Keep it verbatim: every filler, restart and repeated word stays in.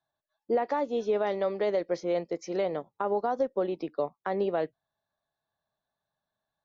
La calle lleva el nombre del presidente chileno, abogado y político Aníbal Pinochet.